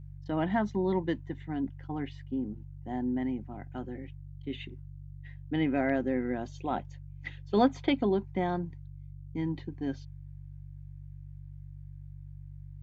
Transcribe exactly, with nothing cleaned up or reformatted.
So it has a little bit different color scheme than many of our other tissue, many of our other uh, slides. So let's take a look down into this.